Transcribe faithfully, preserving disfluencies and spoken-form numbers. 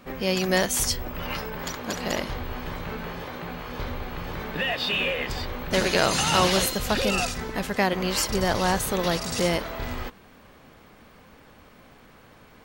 Yeah, you missed. Okay. There she is. There we go. Oh, was the fucking... I forgot it needs to be that last little, like, bit.